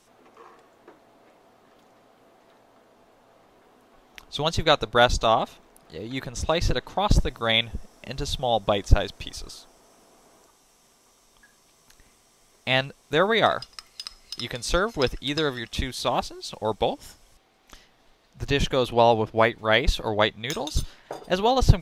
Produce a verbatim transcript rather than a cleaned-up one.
So once you've got the breast off, you can slice it across the grain into small bite-sized pieces. And there we are. You can serve with either of your two sauces, or both. The dish goes well with white rice or white noodles, as well as some